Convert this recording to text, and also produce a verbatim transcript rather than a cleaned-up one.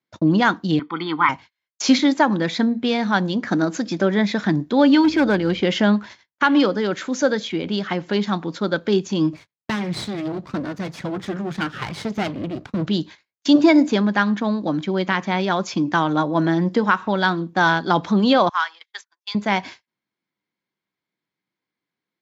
同样也不例外。其实在我们的身边哈，您可能自己都认识很多优秀的留学生，他们有的有出色的学历，还有非常不错的背景，但是有可能在求职路上还是在屡屡碰壁。今天的节目当中，我们就为大家邀请到了我们对话后浪的老朋友哈，也是曾经在